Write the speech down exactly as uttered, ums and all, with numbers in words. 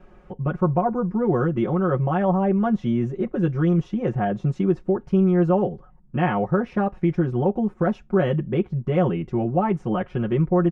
But for Barbara Brewer, the owner of Mile High Munchies, it was a dream she has had since she was fourteen years old. Now, her shop features local fresh bread baked daily to a wide selection of imported